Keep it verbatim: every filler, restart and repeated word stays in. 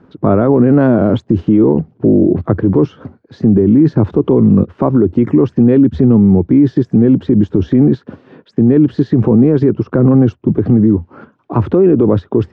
παράγουν ένα στοιχείο που ακριβώς συντελεί σε αυτό τον φαύλο κύκλο, στην έλλειψη νομιμοποίησης, στην έλλειψη εμπιστοσύνης, στην έλλειψη συμφωνίας για τους κανόνες του παιχνιδιού. Αυτό είναι το βασικό στοιχείο.